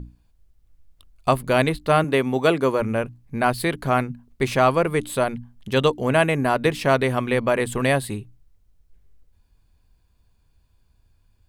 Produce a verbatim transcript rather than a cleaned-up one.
ਅਫ਼ਗ਼ਾਨਿਸਤਾਨ ਦੇ ਮੁਗ਼ਲ ਗਵਰਨਰ ਨਾਸਿਰ ਖ਼ਾਨ ਪਿਸ਼ਾਵਰ ਵਿੱਚ ਸਨ ਜਦੋਂ ਉਨ੍ਹਾਂ ਨੇ ਨਾਦਿਰ ਸ਼ਾਹ ਦੇ ਹਮਲੇ ਬਾਰੇ ਸੁਣਿਆ ਸੀ।